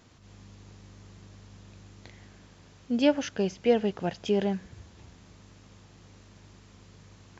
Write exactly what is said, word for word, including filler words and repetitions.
девушка из первой квартиры